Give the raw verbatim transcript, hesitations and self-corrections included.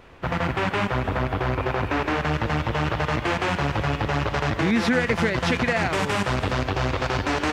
Who's ready for it? Check it out.